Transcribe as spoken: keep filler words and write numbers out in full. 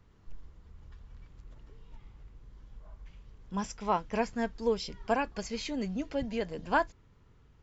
москва красная площадь парад посвященный дню победы двадцать